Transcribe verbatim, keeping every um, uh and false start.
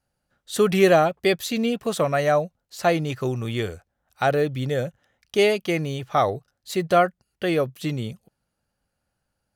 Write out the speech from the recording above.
सुधीरआ पेप्सीनि फोसावनायाव शाइनीखौ नुयो आरो बिनो के. केनि फाव सिद्धार्थ तैयबजीनि।